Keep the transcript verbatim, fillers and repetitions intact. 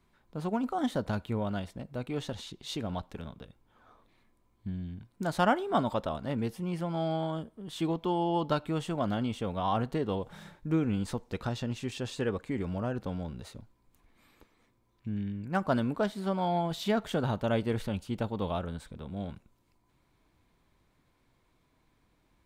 だそこに関しては妥協はないですね。妥協したら 死, 死が待ってるので。うん、だサラリーマンの方はね、別にその仕事を妥協しようが何しようが、ある程度ルールに沿って会社に出社してれば給料もらえると思うんですよ。うん、なんかね、昔その市役所で働いてる人に聞いたことがあるんですけども、